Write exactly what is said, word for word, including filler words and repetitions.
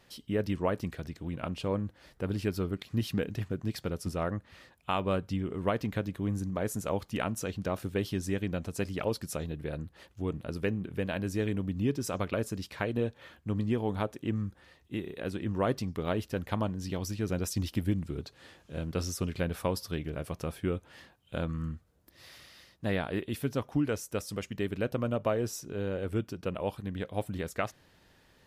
eher die Writing-Kategorien anschauen. Da will ich also wirklich nicht mehr, nicht mehr nichts mehr dazu sagen. Aber die Writing-Kategorien sind meistens auch die Anzeichen dafür, welche Serien dann tatsächlich ausgezeichnet werden wurden. Also wenn wenn eine Serie nominiert ist, aber gleichzeitig keine Nominierung hat im also im Writing-Bereich, dann kann man sich auch sicher sein, dass die nicht gewinnen wird. Ähm, das ist so eine kleine Faustregel einfach dafür. Ähm, naja, ich finde es auch cool, dass dass zum Beispiel David Letterman dabei ist. Äh, er wird dann auch nämlich hoffentlich als Gast